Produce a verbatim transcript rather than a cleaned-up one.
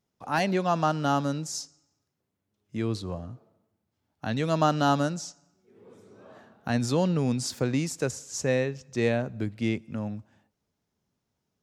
ein junger Mann namens Josua. Ein junger Mann namens Josua. Ein Sohn Nuns verließ das Zelt der Begegnung